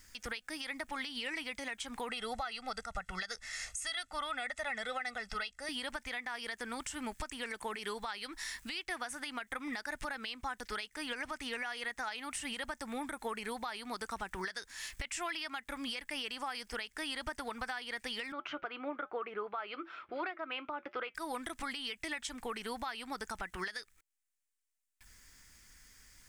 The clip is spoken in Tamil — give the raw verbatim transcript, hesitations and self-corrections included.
துறைக்கு இரண்டு புள்ளி ஏழு எட்டு லட்சம் கோடி ரூபாயும் ஒதுக்கப்பட்டுள்ளது. சிறு குறு நடுத்தர நிறுவனங்கள் துறைக்கு இருபத்தி இரண்டாயிரத்து நூற்று முப்பத்தி ஏழு கோடி ரூபாயும், வீட்டு வசதி மற்றும் நகர்ப்புற மேம்பாட்டுத் துறைக்கு எழுபத்தி ஏழாயிரத்து ஐநூற்று இருபத்தி மூன்று கோடி ரூபாயும் ஒதுக்கப்பட்டுள்ளது. பெட்ரோலிய மற்றும் இயற்கை எரிவாயு துறைக்கு இருபத்தி ஒன்பதாயிரத்து எழுநூற்று பதிமூன்று கோடி ரூபாயும், ஊரக மேம்பாட்டுத் துறைக்கு ஒன்று புள்ளி எட்டு லட்சம் கோடி ரூபாயும் ஒதுக்கப்பட்டுள்ளது.